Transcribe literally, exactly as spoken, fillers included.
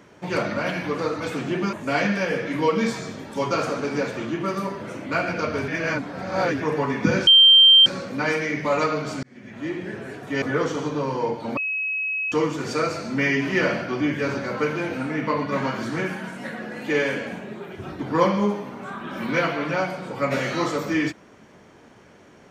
Να είναι κοντά μέσα στο γήπεδο, να είναι οι γονείς κοντά στα παιδιά στο γήπεδο, να είναι τα παιδιά, οι προπονητές, να είναι οι παράγοντες στην διοικητική και αφιερώσω αυτό το κομμάτι σε όλους εσάς με υγεία το δύο χιλιάδες δεκαπέντε, να μην υπάρχουν τραυματισμοί και του χρόνου, τη νέα χρονιά, ο Χαναϊκός αυτή